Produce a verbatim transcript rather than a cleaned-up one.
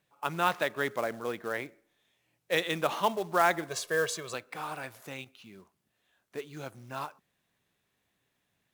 I'm not that great, but I'm really great. And, and the humble brag of this Pharisee was like, God, I thank you that you have not